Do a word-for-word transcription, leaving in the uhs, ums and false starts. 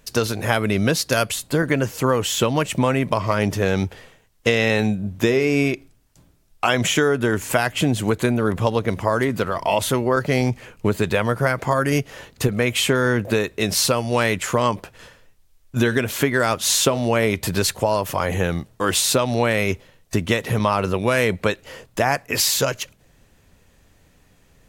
doesn't have any missteps, they're going to throw so much money behind him. And they, I'm sure there are factions within the Republican Party that are also working with the Democrat Party to make sure that in some way Trump, they're going to figure out some way to disqualify him or some way to get him out of the way. But that is such